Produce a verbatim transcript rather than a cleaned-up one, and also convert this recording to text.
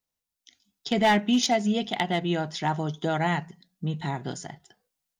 که در بیش از یک ادبیات رواج دارد میپردازد.